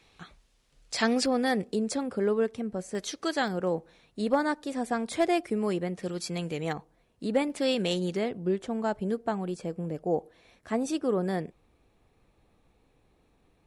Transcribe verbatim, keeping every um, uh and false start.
장소는 인천 글로벌 캠퍼스 축구장으로 이번 학기 사상 최대 규모 이벤트로 진행되며 이벤트의 메인이 될 물총과 비눗방울이 제공되고 간식으로는